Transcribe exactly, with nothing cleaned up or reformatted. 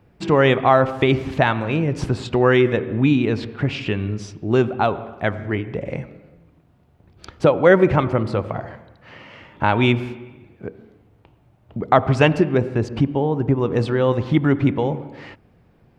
Story of our faith family. It's the story that we as Christians live out every day. So where have we come from so far? Uh, we've are presented with this people, the people of Israel, the Hebrew people,